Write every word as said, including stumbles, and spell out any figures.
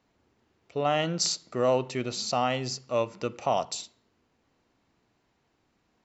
Plants grow to the size of the pot.